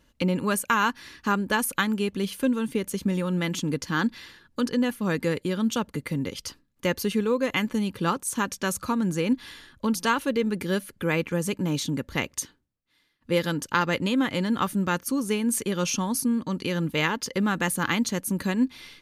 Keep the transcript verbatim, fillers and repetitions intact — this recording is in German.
In den U S A haben das angeblich fünfundvierzig Millionen Menschen getan und in der Folge ihren Job gekündigt. Der Psychologe Anthony Klotz hat das kommen sehen und dafür den Begriff Great Resignation geprägt. Während ArbeitnehmerInnen offenbar zusehends ihre Chancen und ihren Wert immer besser einschätzen können,